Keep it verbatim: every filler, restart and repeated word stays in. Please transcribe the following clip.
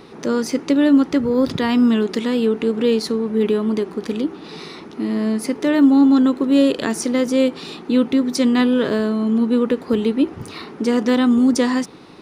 तो सेतेबेले मते बहुत टाइम मिलूला यूट्यूब रे सब वीडियो मु देखुली सेतेबेले मो मन को भी आसिला जे यूट्यूब चैनल मु भी गोटे खोलिबी जहा द्वारा मु जहा